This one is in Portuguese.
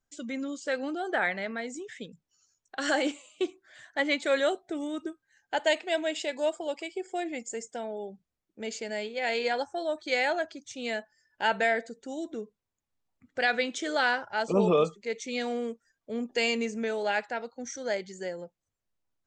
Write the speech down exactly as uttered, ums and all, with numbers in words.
subir no segundo andar, né? Mas enfim. Aí a gente olhou tudo. Até que minha mãe chegou e falou: O que que foi, gente? Vocês estão mexendo aí? Aí ela falou que ela que tinha aberto tudo pra ventilar as roupas, Aham. porque tinha um, um tênis meu lá que tava com chulé, diz ela.